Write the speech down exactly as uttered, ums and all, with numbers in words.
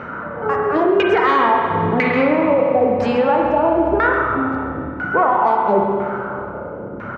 I, I need to ask, do you, like, do you like Dolly Parton? Well, I, I